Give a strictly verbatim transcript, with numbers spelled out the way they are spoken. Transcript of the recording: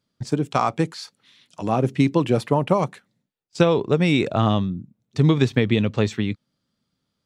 sensitive topics, a lot of people just won't talk. So let me, um, to move this maybe in a place where you